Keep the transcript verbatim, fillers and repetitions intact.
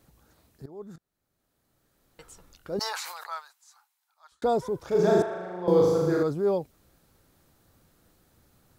И вот конечно, нравится. А сейчас вот хозяйство немного себе развел.